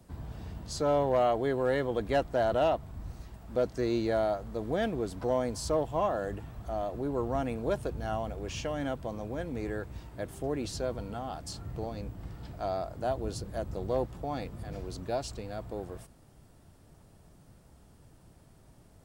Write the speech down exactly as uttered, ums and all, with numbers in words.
So uh, we were able to get that up, but the, uh, the wind was blowing so hard, uh, we were running with it now, and it was showing up on the wind meter at forty-seven knots, blowing, uh, that was at the low point, and it was gusting up over